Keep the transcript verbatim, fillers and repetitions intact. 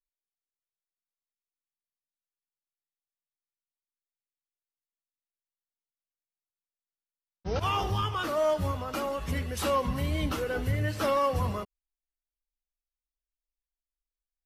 Oh, woman, oh, woman, don't treat me so mean. You're the meanest old woman.